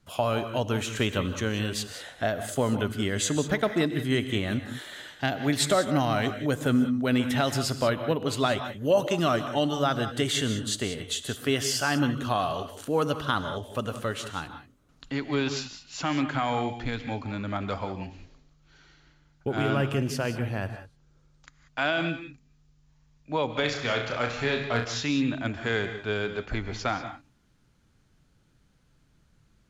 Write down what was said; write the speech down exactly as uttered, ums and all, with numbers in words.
how others treat him during his uh, formative years. So we'll pick up the interview again. Uh, we'll start now with him when he tells us about what it was like walking out onto that audition stage to face Simon Cowell for the panel for the first time. It was Simon Cowell, Piers Morgan and Amanda Holden. What were you um, like inside your head? Um, well, basically, I'd, I'd heard, I'd seen and heard the, the previous act.